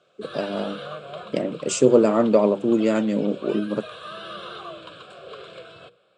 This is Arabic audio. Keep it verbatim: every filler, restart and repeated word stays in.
يبقى يعني الشغل عنده على طول يعني و- والمرتب